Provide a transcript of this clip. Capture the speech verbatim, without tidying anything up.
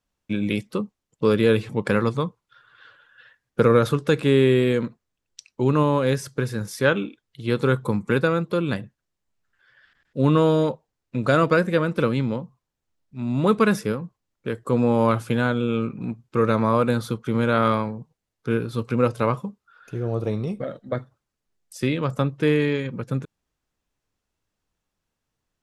listo, podría elegir buscar a los dos, pero resulta que uno es presencial y otro es completamente online. Uno gana prácticamente lo mismo, muy parecido, que es como al final un programador en sus primeras, pre- sus primeros trabajos. ¿Qué como trainee? Ba- ba- sí, bastante, bastante